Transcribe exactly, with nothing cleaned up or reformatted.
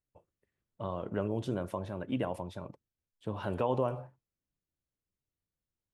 呃人工智能方向的医疗方向的，就很高端。